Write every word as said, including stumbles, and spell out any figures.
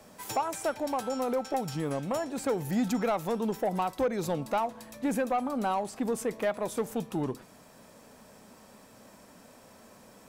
Faça como a dona Leopoldina, mande o seu vídeo gravando no formato horizontal, dizendo a Manaus que você quer para o seu futuro.